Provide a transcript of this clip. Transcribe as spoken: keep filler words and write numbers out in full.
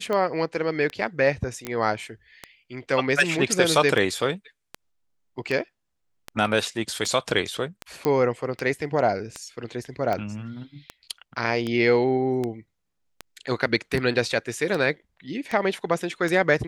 deixou uma trama meio que aberta, assim, eu acho. Então, Na mesmo Netflix muitos teve anos só depois. três, foi? O quê? Na Netflix foi só três, foi? Foram, foram três temporadas. Foram três temporadas. Hum, Aí eu. Eu acabei que terminando de assistir a terceira, né? E realmente ficou bastante coisa em aberto.